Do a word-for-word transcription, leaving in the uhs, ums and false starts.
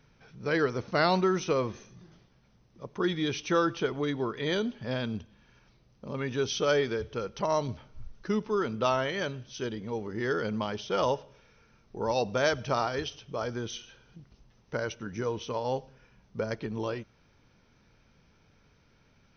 They are the founders of a previous church that we were in, and let me just say that uh, Tom Cooper and Diane, sitting over here, and myself were all baptized by this Pastor Joe Saul back in late